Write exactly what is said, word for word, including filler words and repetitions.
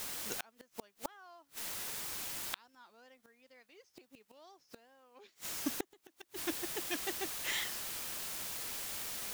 I'm just like, well, I'm not voting for either of these two people, so...